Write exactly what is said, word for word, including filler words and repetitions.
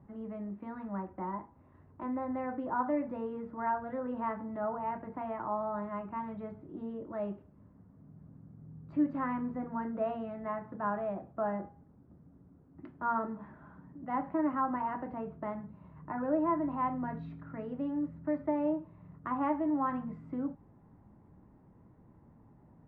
I'm even feeling like that. And then there'll be other days where I literally have no appetite at all, and I kind of just eat like two times in one day, and that's about it. But um, that's kind of how my appetite's been. I really haven't had much cravings per se. I have been wanting soup.